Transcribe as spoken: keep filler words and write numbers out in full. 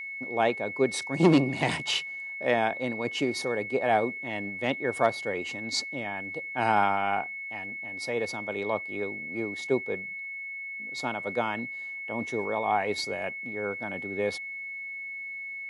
like a good screaming match uh, in which you sort of get out and vent your frustrations and uh, and and say to somebody, look, you you stupid son of a gun, don't you realize that you're going to do this?